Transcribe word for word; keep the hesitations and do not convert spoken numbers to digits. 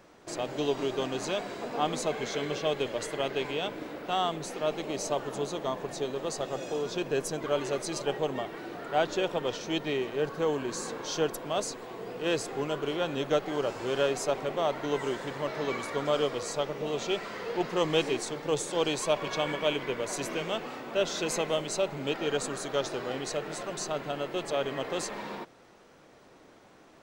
ადგილობრივ დონეზე ამისათვის შემოშავდება სტრატეგია და ამ სტრატეგიის საფუძველზე განხორციელდება საქართველოში დეცენტრალიზაციის რეფორმა. რაც შეეხება შვიდი ერთეულის შერწყმას, ეს ბუნებრივია ნეგატიურად ვერ აისახება ადგილობრივი თვითმმართველობის მდგომარეობას საქართველოში, უფრო მეტიც, უფრო სწორი სახით ჩამოყალიბდება სისტემა და შესაბამისად მეტი რესურსი გაჩნდება იმისათვის, რომ სათანადო წარიმართოს